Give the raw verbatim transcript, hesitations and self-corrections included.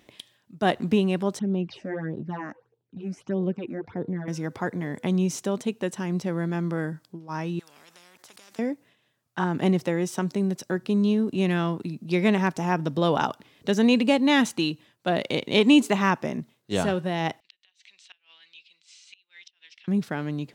But being able to make sure that you still look at your partner as your partner and you still take the time to remember why you are there together. Um, and if there is something that's irking you, you know, you're going to have to have the blowout. Doesn't need to get nasty, but it, it needs to happen yeah. so that the dust can settle and you can see where each other's coming from and you can